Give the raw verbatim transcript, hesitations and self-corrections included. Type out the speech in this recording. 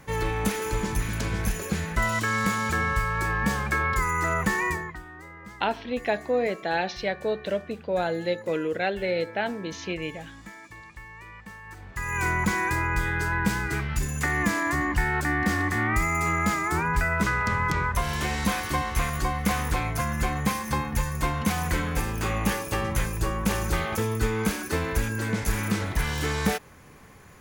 Afrikako eta Asiako tropiko aldeko lurraldeetan bizi dira.